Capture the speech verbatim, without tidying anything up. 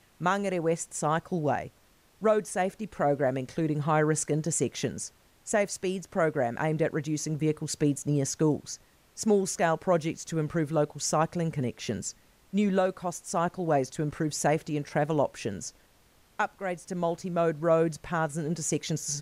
Mangere West Cycleway, road safety program including high-risk intersections, Safe Speeds program aimed at reducing vehicle speeds near schools, small-scale projects to improve local cycling connections, new low-cost cycleways to improve safety and travel options, upgrades to multi-mode roads, paths and intersections